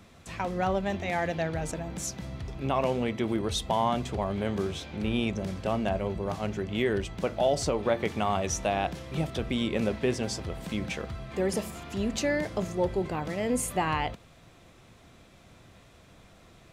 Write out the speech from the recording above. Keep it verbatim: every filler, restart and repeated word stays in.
How relevant they are to their residents. Not only do we respond to our members' needs and have done that over a hundred years, but also recognize that we have to be in the business of the future. There's a future of local governance that